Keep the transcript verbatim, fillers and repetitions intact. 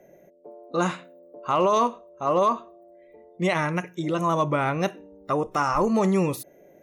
Lah, halo, halo. Nih anak hilang lama banget. Tahu-tahu mau nyus.